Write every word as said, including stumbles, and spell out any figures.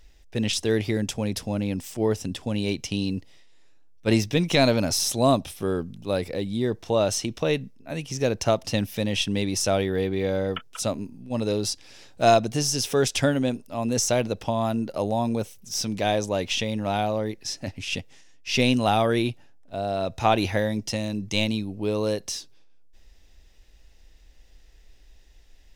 Finished third here in twenty twenty and fourth in twenty eighteen. But he's been kind of in a slump for like a year plus. He played, I think he's got a top ten finish in maybe Saudi Arabia or something, one of those. Uh, but this is his first tournament on this side of the pond, along with some guys like Shane Lowry, Shane Lowry, uh, Paddy Harrington, Danny Willett.